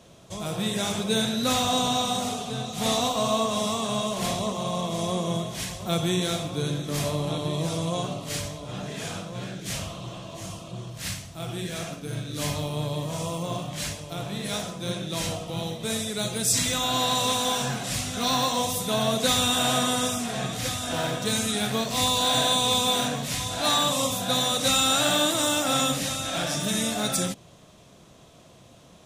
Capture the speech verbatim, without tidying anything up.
أبي عبد الله أبي عبد الله أبي عبد الله أبي عبد الله با بیرق سیاه را افتادم با گریه و آه را افتادم از هیئت